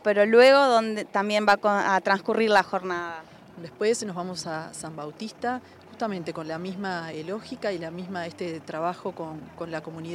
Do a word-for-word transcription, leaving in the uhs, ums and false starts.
Pero luego, ¿dónde también va a transcurrir la jornada? Después nos vamos a San Bautista, justamente con la misma lógica y la misma este trabajo con, con la comunidad.